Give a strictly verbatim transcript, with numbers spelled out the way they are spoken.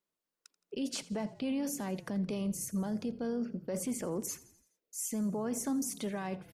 Each bacteriocyte contains multiple vesicles, symboisms derived